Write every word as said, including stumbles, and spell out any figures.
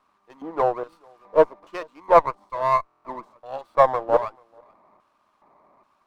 and you know this, as a kid, you never thought it was all summer long.